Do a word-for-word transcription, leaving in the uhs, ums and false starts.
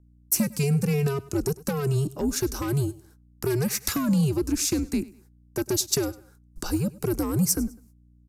केन्द्रेण प्रदत्तानि औषधानि प्रनष्टानि इव दृश्यन्ते, ततश्च भयप्रदानि सन्ति।